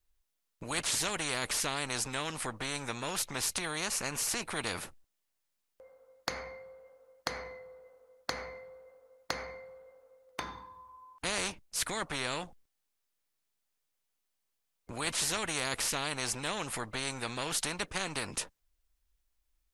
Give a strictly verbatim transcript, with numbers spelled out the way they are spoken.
Which zodiac sign is known for being the most mysterious and secretive? A. Scorpio. Which zodiac sign is known for being the most independent?